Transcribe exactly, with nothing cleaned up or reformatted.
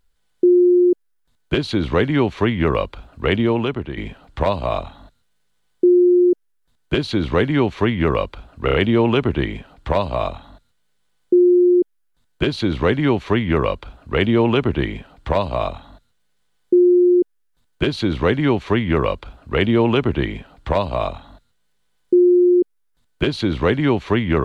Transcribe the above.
This is Radio Free Europe, Radio Liberty, Praha. This is Radio Free Europe, Radio Liberty, Praha. This is Radio Free Europe, Radio Liberty, Praha. This is Radio Free Europe, Radio Liberty, Praha. This is Radio Free Europe.